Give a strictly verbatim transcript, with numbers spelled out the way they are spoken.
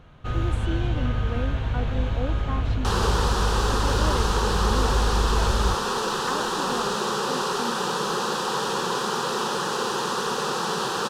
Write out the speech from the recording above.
You will see it in the gray, ugly, old-fashioned way.